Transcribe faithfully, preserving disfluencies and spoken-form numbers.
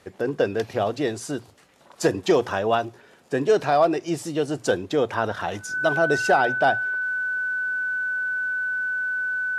等等的条件是拯救台湾。拯救台湾的意思就是拯救他的孩子，让他的下一代